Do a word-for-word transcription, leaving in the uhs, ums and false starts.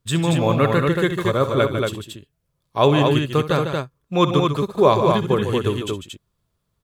ଯେ ମୋ ମନଟା ଟିକେ ଖରାପ ଲାଗୁଚି, ଆଉ ଏ ଗୀତଟା ମୋ ଦୁଃଖକୁ ଆହୁରି ବଢ଼େଇ ଦଉଚି।